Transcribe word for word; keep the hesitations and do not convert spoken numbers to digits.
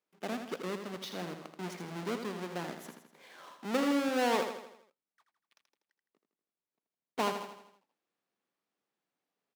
порядке у этого человека, если он идет и улыбается. Но так